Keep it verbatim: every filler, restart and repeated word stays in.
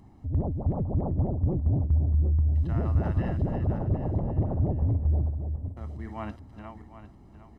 Dial that in. Uh, we wanted to know. We wanted to know.